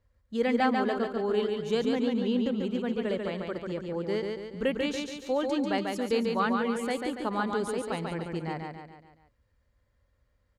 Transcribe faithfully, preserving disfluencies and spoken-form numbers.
இரண்டாம் உலகப் போரில் ஜெர்மனி மீண்டும் மிதிவண்டிகளை பயன்படுத்திய போது பிரிட்டிஷ் ஃபோல்டிங் பைக்ஸுடன் வான்வழி சைக்கிள் கமாண்டோஸை பயன்படுத்தினர்.